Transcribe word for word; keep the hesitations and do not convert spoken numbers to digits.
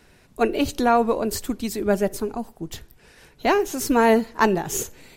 Und ich glaube, uns tut diese Übersetzung auch gut. Ja, es ist mal anders.